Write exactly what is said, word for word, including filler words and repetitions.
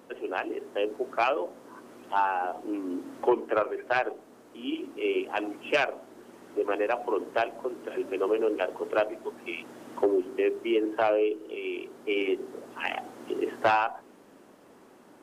nacional está enfocado a um, contrarrestar y eh, a luchar de manera frontal contra el fenómeno del narcotráfico que, como usted bien sabe, eh, eh, está